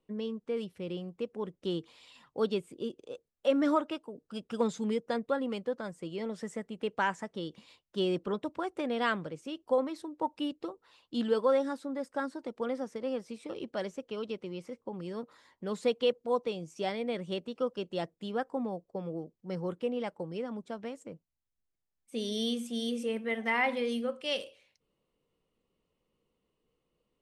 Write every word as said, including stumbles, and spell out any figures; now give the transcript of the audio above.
totalmente diferente porque, oye, es, e- e- es mejor que, co- que- que consumir tanto alimento tan seguido. No sé si a ti te pasa que, que de pronto puedes tener hambre, ¿sí? Comes un poquito y luego dejas un descanso, te pones a hacer ejercicio y parece que, oye, te hubieses comido no sé qué potencial energético que te activa como, como mejor que ni la comida muchas veces. Sí, sí, sí, es verdad. Yo digo que